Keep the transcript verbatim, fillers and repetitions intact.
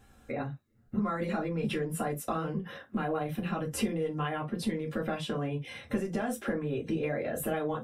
Yeah, I'm already having major insights on my life and how to tune in my opportunity professionally, because it does permeate the areas that I want